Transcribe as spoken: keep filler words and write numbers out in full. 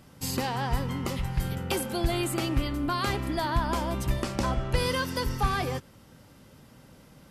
Is blazing in my blood.